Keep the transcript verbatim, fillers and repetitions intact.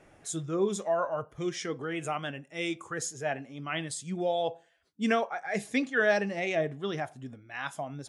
So those are our post-show grades. I'm at an A. Chris is at an A minus. You all, you know, I, I think you're at an A. I'd really have to do the math on this